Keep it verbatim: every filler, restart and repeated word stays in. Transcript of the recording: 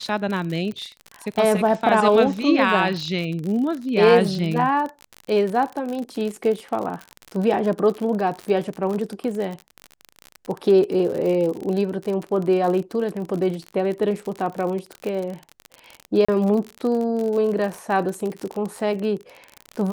relaxada na mente, você É, consegue vai fazer para uma outro lugar. viagem, uma viagem. Exa exatamente isso que eu ia te falar. Tu viaja para outro lugar, tu viaja para onde tu quiser. Porque é, é, o livro tem o poder, a leitura tem o poder de teletransportar para onde tu quer. E é muito engraçado, assim, que tu consegue. Tu